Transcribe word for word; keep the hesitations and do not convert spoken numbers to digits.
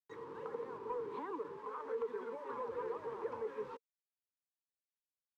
Hammer.